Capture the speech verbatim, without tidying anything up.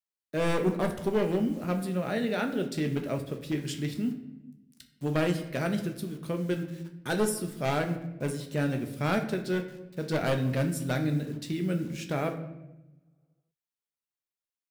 Äh, und auch drumherum haben sich noch einige andere Themen mit aufs Papier geschlichen, wobei ich gar nicht dazu gekommen bin, alles zu fragen, was ich gerne gefragt hätte. Ich hatte einen ganz langen Themenstab